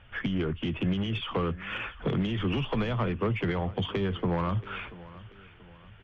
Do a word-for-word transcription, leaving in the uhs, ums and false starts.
puis euh, qui était ministre, euh, ministre aux Outre-mer à l'époque, j'avais rencontré à ce moment-là.